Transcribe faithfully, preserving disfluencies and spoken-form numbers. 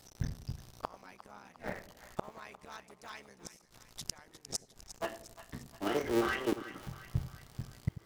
Oh my god. Oh my god, the diamonds. The diamonds.